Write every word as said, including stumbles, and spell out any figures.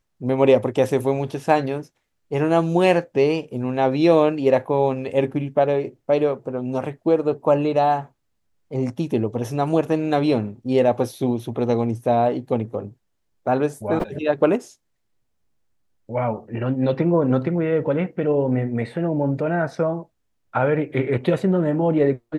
memoria, porque hace fue muchos años, era una muerte en un avión y era con Hercule Poirot, Poirot, pero no recuerdo cuál era el título, pero es una muerte en un avión y era pues su, su protagonista icónico. Tal vez te Wow, diga cuál es. wow. No, no tengo, no tengo idea de cuál es, pero me, me suena un montonazo. A ver, eh, estoy haciendo memoria de